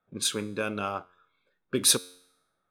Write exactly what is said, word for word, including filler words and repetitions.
in Swindon. Uh, big support